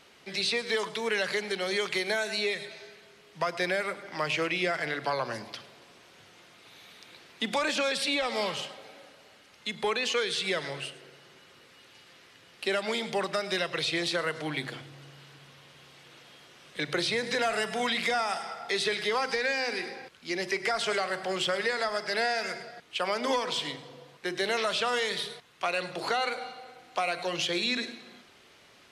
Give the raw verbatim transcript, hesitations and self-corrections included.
El veintisiete de octubre la gente nos dijo que nadie va a tener mayoría en el Parlamento. Y por eso decíamos, y por eso decíamos que era muy importante la presidencia de la República. El presidente de la República es el que va a tener, y en este caso la responsabilidad la va a tener Yamandu Orsi, de tener las llaves para empujar, para conseguir